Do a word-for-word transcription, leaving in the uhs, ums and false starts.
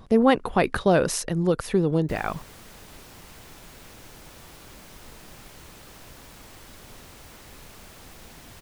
They went quite close and looked through the window.